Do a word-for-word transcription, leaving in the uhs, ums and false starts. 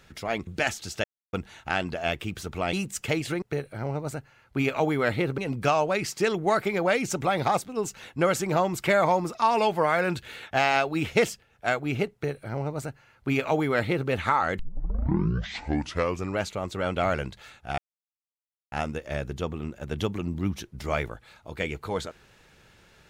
trying best to stay open and uh, keep supplying eats, catering. How was that? We oh we were hit in Galway, still working away, supplying hospitals, nursing homes, care homes all over Ireland. Uh, we hit uh, we hit bit. How was that? We oh we were hit a bit hard. Hotels and restaurants around Ireland, uh, and the uh, the Dublin uh, the Dublin route driver. Okay, of course.